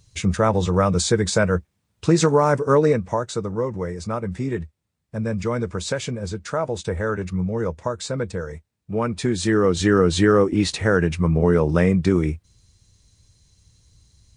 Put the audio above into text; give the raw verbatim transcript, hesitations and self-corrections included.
travels around the Civic Center. Please arrive early and park so the roadway is not impeded, and then join the procession as it travels to Heritage Memorial Park Cemetery, one two zero zero zero East Heritage Memorial Lane, Dewey.